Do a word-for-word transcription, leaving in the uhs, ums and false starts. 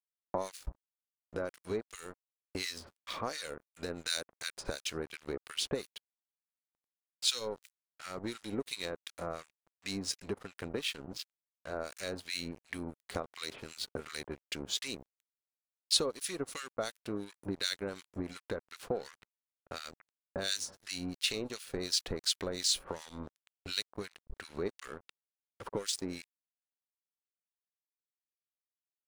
of that vapor is higher than that at saturated vapor state. So uh, we'll be looking at uh, these different conditions uh, as we do calculations related to steam. So if you refer back to the diagram we looked at before, uh, as the change of phase takes place from liquid to vapor, of course the